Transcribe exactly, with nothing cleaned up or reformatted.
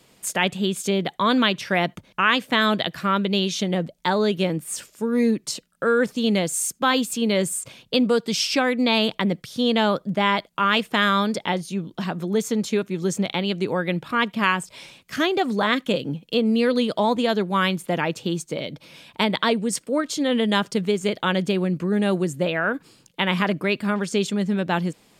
I tasted on my trip. I found a combination of elegance, fruit, earthiness, spiciness in both the Chardonnay and the Pinot that I found, as you have listened to, if you've listened to any of the Oregon podcast, kind of lacking in nearly all the other wines that I tasted. And I was fortunate enough to visit on a day when Bruno was there, and I had a great conversation with him about his